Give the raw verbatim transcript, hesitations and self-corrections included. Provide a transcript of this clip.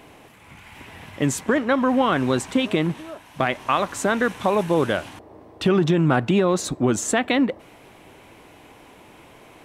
And sprint number one was taken by Alexander Poloboda. Tilijan Madios was second.